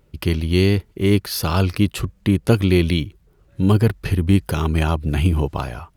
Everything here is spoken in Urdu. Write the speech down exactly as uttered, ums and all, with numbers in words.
کے لیے ایک سال کی چھٹی تک لے لی مگر پھر بھی کامیاب نہیں ہو پایا۔